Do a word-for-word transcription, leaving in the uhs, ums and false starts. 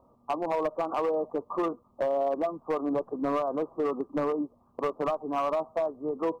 همو هەوڵەکان ئەوەیە کە کورد لەم فۆرمیلە کردنەوە لە شێوە گرتنەوەی ڕۆژهەڵاتی ناوەڕاستە جێگە